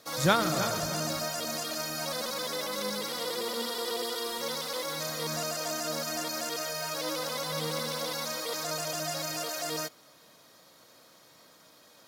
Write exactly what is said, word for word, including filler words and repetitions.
John.